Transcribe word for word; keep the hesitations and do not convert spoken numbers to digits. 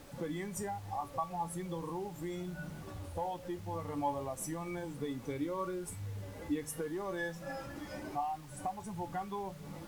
experiencia, estamos haciendo roofing, todo tipo de remodelaciones de interiores y exteriores. Uh, nos estamos enfocando